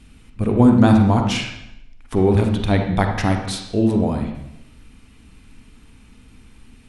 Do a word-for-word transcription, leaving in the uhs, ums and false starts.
But it won't matter much, for we'll have to take back tracks all the way.